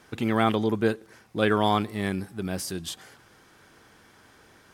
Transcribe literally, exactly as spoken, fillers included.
looking around a little bit later on in the message.